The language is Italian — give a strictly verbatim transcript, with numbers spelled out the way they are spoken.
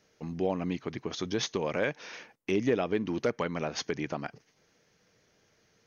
un buon amico di questo gestore e gliel'ha venduta e poi me l'ha spedita a me.